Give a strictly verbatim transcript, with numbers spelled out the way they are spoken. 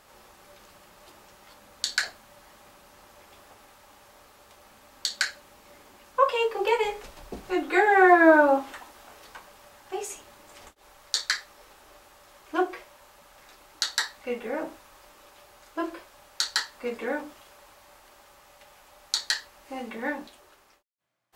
Okay, go get it. Good girl. Lacey. Look. Good girl. Look. Good girl. Good girl.